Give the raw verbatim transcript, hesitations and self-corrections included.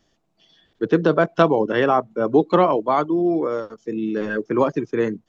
بتبدا بقى تتابعه، ده هيلعب بكره او بعده آه، في ال- في الوقت الفلاني.